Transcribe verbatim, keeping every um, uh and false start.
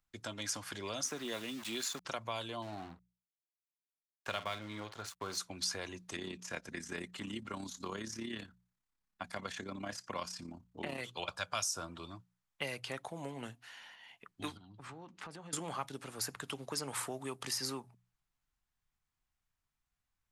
que também são freelancer e, além disso, trabalham, trabalham em outras coisas, como C L T, etcétera. Eles equilibram os dois e acaba chegando mais próximo, ou, É, ou até passando, né? é que é comum, né? Eu Uhum. vou fazer um resumo rápido pra você, porque eu tô com coisa no fogo e eu preciso